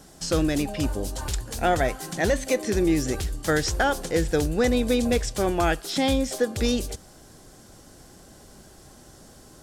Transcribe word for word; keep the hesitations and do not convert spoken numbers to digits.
So many people. All right, now let's get to the music. First up is the Winnie remix from our Change the Beat